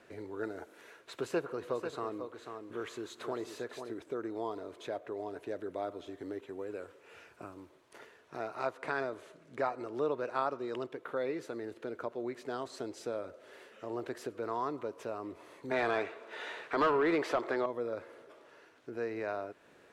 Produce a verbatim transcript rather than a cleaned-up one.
And we're going to specifically focus on, focus on verses twenty-six through thirty-one of chapter one. If you have your Bibles, you can make your way there. Um, uh, I've kind of gotten a little bit out of the Olympic craze. I mean, it's been a couple weeks now since uh, Olympics have been on, but um, man, I I remember reading something over the the uh,